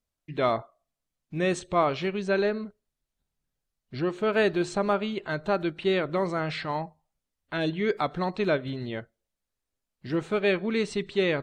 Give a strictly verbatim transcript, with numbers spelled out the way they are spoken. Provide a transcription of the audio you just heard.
Judas, n'est-ce pas Jérusalem? Je ferai de Samarie un tas de pierres dans un champ, un lieu à planter la vigne. Je ferai rouler ces pierres